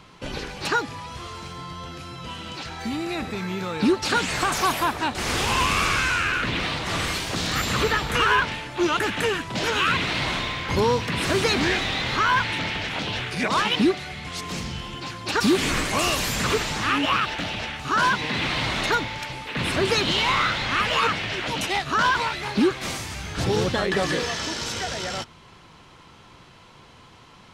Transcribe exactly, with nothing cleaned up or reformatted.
逃げてみろよ。ゆかっこうそれではっゆっゆっありゃはっそれでありゃはっゆっ交代だぜ。